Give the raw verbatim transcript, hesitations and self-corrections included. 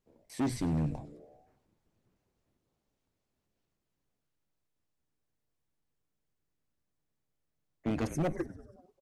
쓸 수 있는 거. 그러니까 스마트